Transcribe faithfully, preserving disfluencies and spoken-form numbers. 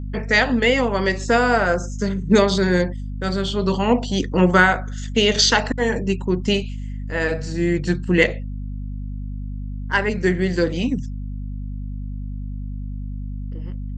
terre, mais on va mettre ça euh, dans un, dans un chaudron, puis on va frire chacun des côtés euh, du, du poulet avec de l'huile d'olive. Mhm.